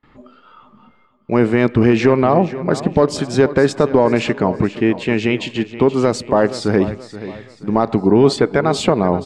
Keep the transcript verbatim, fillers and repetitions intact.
um evento regional, mas que pode-se dizer até estadual, né, Chicão? Porque tinha gente de todas as partes aí do Mato Grosso e até nacional.